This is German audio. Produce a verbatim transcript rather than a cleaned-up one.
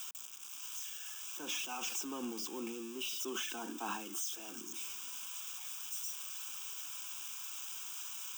Das Schlafzimmer muss ohnehin nicht so stark beheizt werden.